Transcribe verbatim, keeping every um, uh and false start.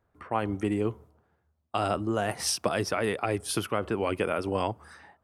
Prime Video uh, less, but I, I, I subscribe to it. Well, I get that as well.